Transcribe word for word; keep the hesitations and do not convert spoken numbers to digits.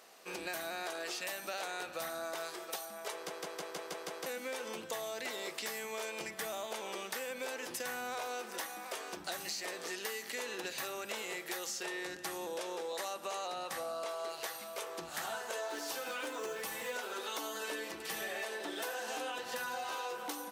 لا شبابا من طريقي والقلب مرتاب، أنشد لك الحوني قصيد وربابا.